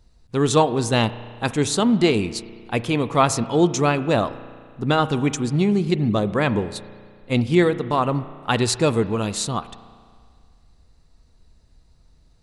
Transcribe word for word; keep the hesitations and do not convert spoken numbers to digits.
The result was that, after some days, I came across an old dry well, the mouth of which was nearly hidden by brambles, and here at the bottom I discovered what I sought.